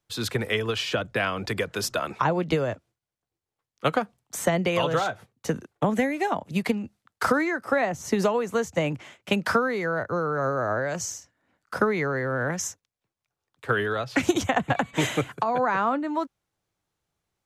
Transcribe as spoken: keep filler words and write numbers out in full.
can Ailish shut down to get this done? I would do it. Okay. Send Ailish I'll drive. to the, oh, there you go. You can courier Chris, who's always listening, can courier us. Courier us. Courier us? Yeah. Around, and we'll